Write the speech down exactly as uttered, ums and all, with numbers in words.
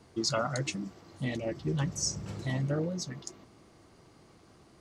Use our archer, and our two knights, and our wizard.